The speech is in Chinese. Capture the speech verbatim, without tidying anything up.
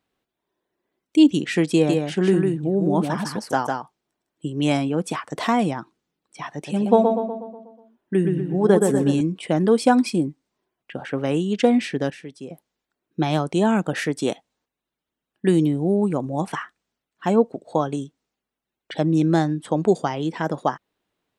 地底世界是绿女巫魔法所造，里面有假的太阳、假的天空。绿女巫的子民全都相信，这是唯一真实的世界，没有第二个世界。绿女巫有魔法，还有蛊惑力，臣民们从不怀疑她的话。